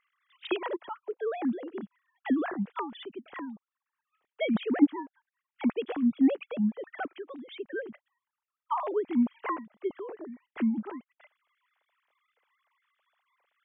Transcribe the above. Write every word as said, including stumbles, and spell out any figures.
She had a talk with the landlady and learned all she could tell. Then she went up and began to make things as comfortable as she could, all within sad disorder and neglect.